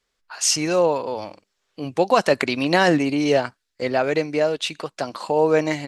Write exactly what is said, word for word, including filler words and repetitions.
Ha sido un poco hasta criminal, diría, el haber enviado chicos tan jóvenes